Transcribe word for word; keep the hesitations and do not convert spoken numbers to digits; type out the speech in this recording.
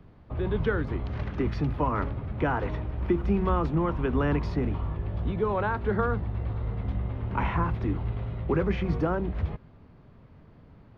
Into Jersey. Dixon Farm. Got it. fifteen miles north of Atlantic City. You going after her? I have to. Whatever she's done,